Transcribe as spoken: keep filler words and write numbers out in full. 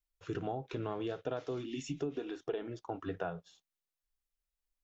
afirmó que no había trato ilícito de los premios completados.